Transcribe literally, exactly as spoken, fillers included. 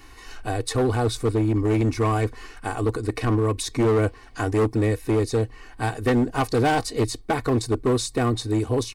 uh, Toll House for the Marine Drive, uh, a look at the Camera Obscura and the Open Air Theatre. Uh, then after that, it's back onto the bus down to the Horse